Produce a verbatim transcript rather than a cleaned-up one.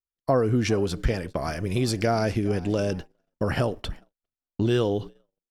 Araujo was a panic buy. I mean, he's a guy who had led or helped Lille